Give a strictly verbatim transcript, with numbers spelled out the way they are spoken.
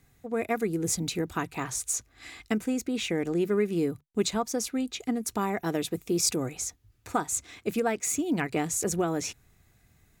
wherever you listen to your podcasts. And please be sure to leave a review, which helps us reach and inspire others with these stories. Plus, if you like seeing our guests as well as